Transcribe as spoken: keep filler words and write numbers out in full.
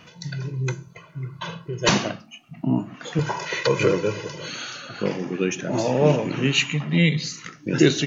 کجا؟ هیچکی نیست.